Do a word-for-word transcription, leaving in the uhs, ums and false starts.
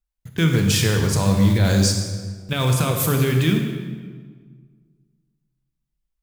and share it with all of you guys. Now, without further ado,